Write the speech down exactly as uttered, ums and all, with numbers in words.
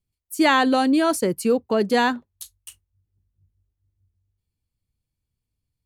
tí a lọ ní ọ̀sẹ̀ tí ó kọjá.